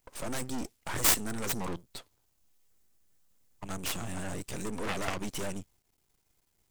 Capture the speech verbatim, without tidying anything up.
فانا اجي احس ان انا لازم ارد، انا مش هيكلمني يقول عليا عبيط يعني.